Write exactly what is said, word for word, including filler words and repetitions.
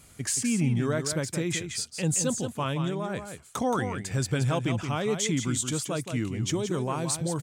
exceeding your expectations, and simplifying your life. Corient has been helping high achievers just like you enjoy their lives more